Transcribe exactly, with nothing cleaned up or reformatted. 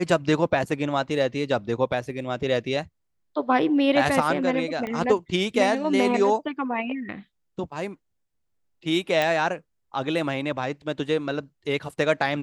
जब देखो पैसे गिनवाती रहती है, जब देखो पैसे गिनवाती रहती है। तो भाई मेरे पैसे हैं, एहसान कर मैंने रही है वो क्या? हाँ तो मेहनत ठीक है, मैंने वो ले लियो। मेहनत से कमाए हैं। तो भाई ठीक है यार, अगले महीने भाई मैं तुझे मतलब एक हफ्ते का टाइम